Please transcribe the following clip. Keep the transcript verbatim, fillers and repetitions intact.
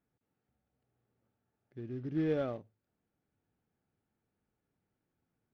перегрел